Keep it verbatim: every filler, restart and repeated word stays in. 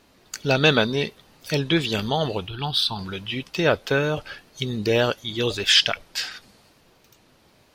La même année, elle devient membre de l'ensemble du Theater in der Josefstadt.